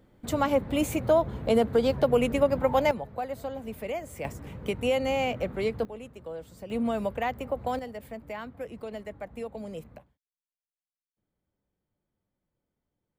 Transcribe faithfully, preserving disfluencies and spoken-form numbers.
Mucho más explícito en el proyecto político que proponemos. ¿Cuáles son las diferencias que tiene el proyecto político del socialismo democrático con el del Frente Amplio y con el del Partido Comunista?